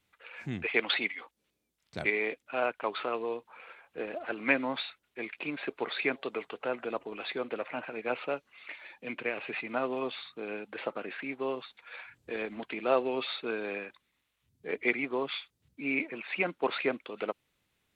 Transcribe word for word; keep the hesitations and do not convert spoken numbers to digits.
hmm. de genocidio, claro. que ha causado eh, al menos el quince por ciento del total de la población de la Franja de Gaza, entre asesinados, eh, desaparecidos, eh, mutilados, eh, eh, heridos, y el cien por ciento de la